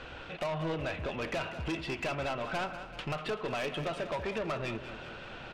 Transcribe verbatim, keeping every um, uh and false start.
to hơn này, cộng với cả vị trí camera nó khác. Mặt trước của máy chúng ta sẽ có kích thước màn hình